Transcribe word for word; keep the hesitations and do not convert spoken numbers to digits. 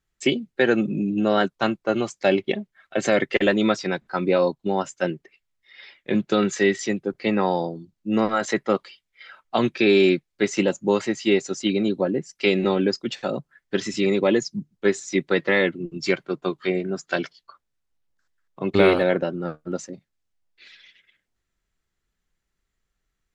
Sí, pero no da tanta nostalgia al saber que la animación ha cambiado como bastante. Entonces siento que no, no hace toque. Aunque pues si las voces y eso siguen iguales, que no lo he escuchado, pero si siguen iguales, pues sí puede traer un cierto toque nostálgico. Aunque la Claro. verdad no lo sé.